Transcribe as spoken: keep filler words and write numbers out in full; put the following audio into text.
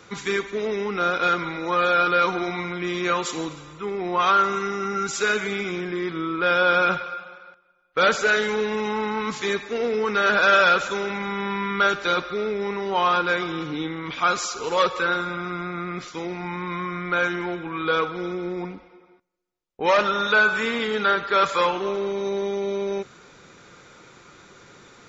ينفقون أموالهم ليصدوا عن سبيل الله فسينفقونها ثم تكون عليهم حسرة ثم يغلبون والذين كفروا